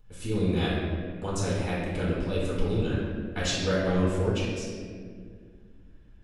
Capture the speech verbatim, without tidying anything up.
feeling that once I had begun to play for Bellina, I should write my own fortunes.